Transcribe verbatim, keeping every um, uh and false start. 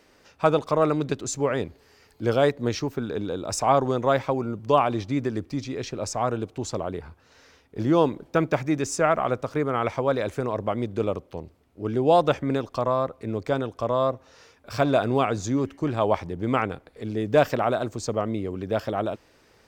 هذا القرار لمدة أسبوعين لغاية ما يشوف الأسعار وين رايحة والبضاعة الجديدة اللي بتيجي إيش الأسعار اللي بتوصل عليها. اليوم تم تحديد السعر على تقريبا على حوالي ألفين وأربعمئة دولار الطن، واللي واضح من القرار إنه كان القرار خلى أنواع الزيوت كلها واحدة، بمعنى اللي داخل على ألف وسبعمئة واللي داخل على